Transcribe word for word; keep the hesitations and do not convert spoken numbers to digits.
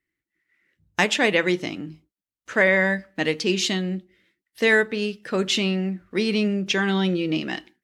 I tried everything: prayer, meditation, therapy, coaching, reading, journaling, you name it.